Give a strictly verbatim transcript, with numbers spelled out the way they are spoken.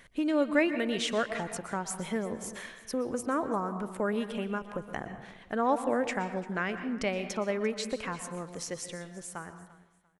He knew a great many shortcuts across the hills, so it was not long before he came up with them, and all four traveled night and day till they reached the castle of the Sister of the Sun.